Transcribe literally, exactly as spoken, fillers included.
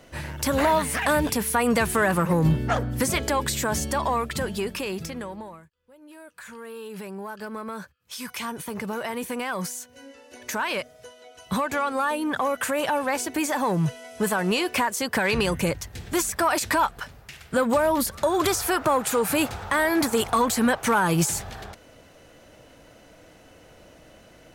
to love and to find their forever home. Visit dogs trust dot org dot U K to know more. When you're craving Wagamama, you can't think about anything else. Try it. Order online or create our recipes at home with our new Katsu Curry Meal Kit. The Scottish Cup, the world's oldest football trophy and the ultimate prize.